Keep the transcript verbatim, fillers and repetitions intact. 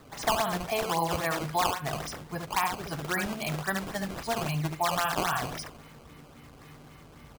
Sat on the table where there was block notes, with packets of green and crimson flaming before my eyes.